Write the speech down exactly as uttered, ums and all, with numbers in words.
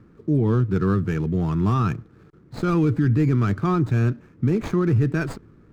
or that are available online. So if you're digging my content, make sure to hit that